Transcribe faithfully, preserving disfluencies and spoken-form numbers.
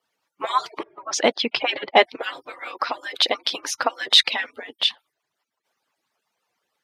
Malton was educated at Marlborough College and King's College, Cambridge.